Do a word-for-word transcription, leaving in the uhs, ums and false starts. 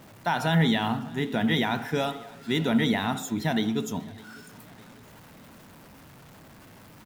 大三十蚜为短枝蚜科为短枝蚜属下的一个种。